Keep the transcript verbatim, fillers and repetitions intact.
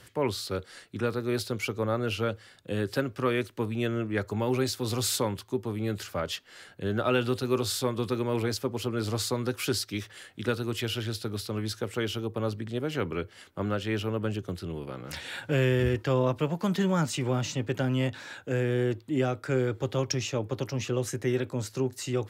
w Polsce. I dlatego jestem przekonany, że ten projekt powinien jako małżeństwo z rozsądku powinien trwać. No, ale do tego, rozsąd, do tego małżeństwa potrzebny jest rozsądek wszystkich i dlatego cieszę się z tego stanowiska wczorajszego pana Zbigniewa Ziobry. Mam nadzieję, że ono będzie kontynuowane. To a propos kontynuacji właśnie pytanie, jak potoczy się, potoczą się losy tej rekonstrukcji, o